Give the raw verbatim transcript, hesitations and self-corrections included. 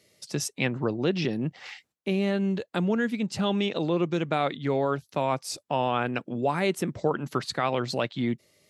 justice and religion. And I'm wondering if you can tell me a little bit about your thoughts on why it's important for scholars like you